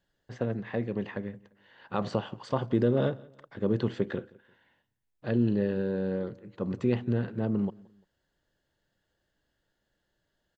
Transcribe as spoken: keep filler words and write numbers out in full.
مثلا حاجة من الحاجات. قام صاحب صاحبي ده بقى عجبته الفكرة. قال آه، طب ما تيجي احنا نعمل